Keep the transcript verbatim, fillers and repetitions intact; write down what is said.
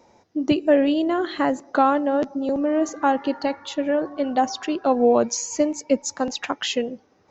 The arena has garnered numerous architectural industry awards since its construction.